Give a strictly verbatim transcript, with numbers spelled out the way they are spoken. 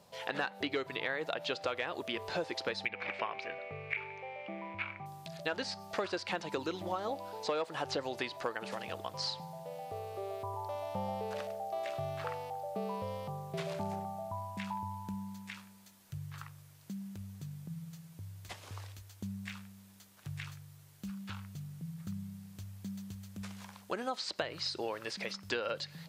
And that big open area that I just dug out would be a perfect space for me to put the farms in. Now this process can take a little while, so I often had several of these programs running at once. When enough space, or in this case dirt,